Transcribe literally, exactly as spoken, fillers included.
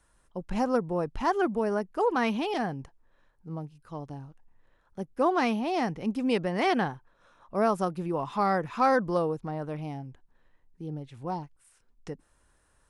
"Oh, Peddler Boy, Peddler Boy, let go my hand," the monkey called out. "Let go my hand and give me a banana, or else I'll give you a hard, hard blow with my other hand." The image of wax did.